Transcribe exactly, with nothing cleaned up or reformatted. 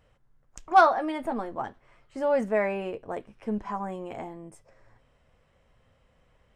Well, I mean, it's Emily Blunt. She's always very, like, compelling and